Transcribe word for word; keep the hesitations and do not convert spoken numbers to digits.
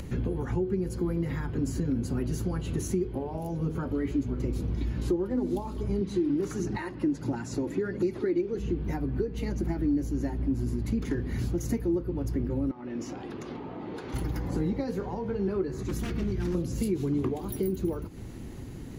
but we're hoping it's going to happen soon. So I just want you to see all the preparations we're taking. So we're going to walk into Missus Atkins' class. So if you're in eighth grade English, you have a good chance of having Missus Atkins as a teacher. Let's take a look at what's been going on inside. So you guys are all going to notice, just like in the L M C, when you walk into our